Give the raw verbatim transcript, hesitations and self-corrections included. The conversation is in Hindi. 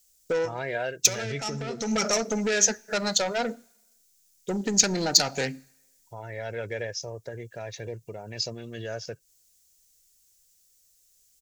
तो हाँ यार, चलो मैं भी एक काम करो, कुछ। तुम बताओ, तुम भी ऐसा करना चाहोगे यार? तुम किनसे मिलना चाहते हैं? हाँ यार, अगर ऐसा होता कि काश अगर पुराने समय में जा सकते